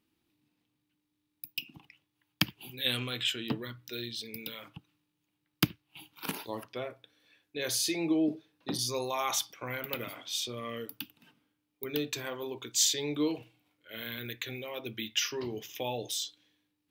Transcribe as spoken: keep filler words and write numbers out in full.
Now make sure you wrap these in uh, like that. Now single is the last parameter, so we need to have a look at single, and it can either be true or false.